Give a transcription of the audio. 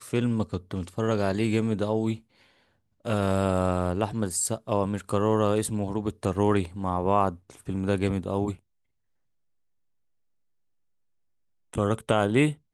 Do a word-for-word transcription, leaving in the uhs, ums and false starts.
فيلم كنت متفرج عليه جامد قوي. آه لأحمد السقا وأمير كرارة، اسمه هروب اضطراري مع بعض. الفيلم ده جامد قوي. اتفرجت عليه.